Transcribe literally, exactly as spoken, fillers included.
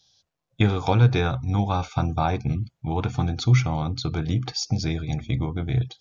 Ihre Rolle der "Nora van Weyden" wurde von den Zuschauern zur beliebtesten Serienfigur gewählt.